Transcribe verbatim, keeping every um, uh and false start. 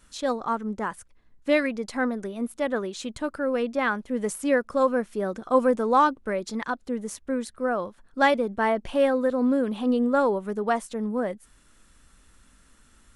chill autumn dusk. Very determinedly and steadily she took her way down through the sere clover field, over the log bridge and up through the spruce grove, lighted by a pale little moon hanging low over the western woods.